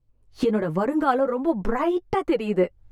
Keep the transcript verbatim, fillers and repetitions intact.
என்னோட வருங்காலம் ரொம்ப பிரைட்டா தெரியுது.